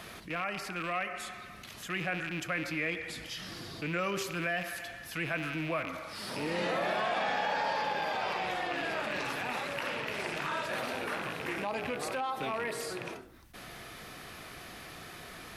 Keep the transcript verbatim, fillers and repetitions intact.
The ayes to the right, three hundred twenty-eight. The noes to the left, three hundred one. Yeah. Not a good start, Thank Morris. You.